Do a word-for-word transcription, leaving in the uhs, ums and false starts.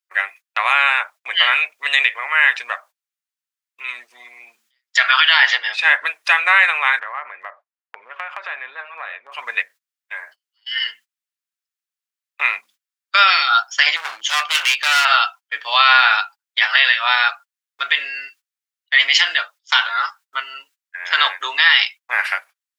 กันแต่ว่าเหมือนตอนนั้นมันยังเด็กมากๆจนแบบอืมจำไม่ค่อยได้ใช่ไหมใช่มันจำได้ลางๆแต่ว่าเหมือนแบบผมไม่ค่อยเข้าใจในเรื่องเท่าไหร่ด้วยความเป็นเด็กอ่าอืมอืมก็สาเหตุที่ผมชอบเรื่องนี้ก็เป็นเพราะว่าอย่างแรกเลยว่ามันเป็นแอนิเมชั่นแบบสัตว์เนาะมันสนุกดูง่ายอ่าครับ